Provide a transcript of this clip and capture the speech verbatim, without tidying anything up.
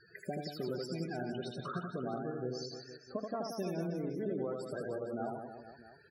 Thanks for listening, and just a quick reminder, this podcast thing only really works by word of mouth.